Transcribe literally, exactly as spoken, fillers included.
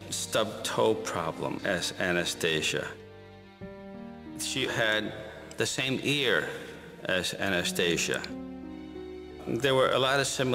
stub toe problem as Anastasia. She had the same ear as Anastasia. There were a lot of similarities.